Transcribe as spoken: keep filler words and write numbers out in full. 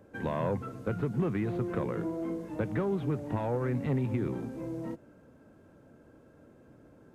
Plow that's oblivious of color, that goes with power in any hue.